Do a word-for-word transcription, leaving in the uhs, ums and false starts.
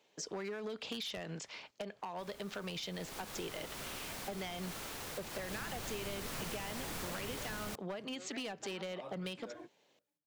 or your locations, and all the information is updated. And then if they're not updated, again, write it down, what needs to be updated, and make a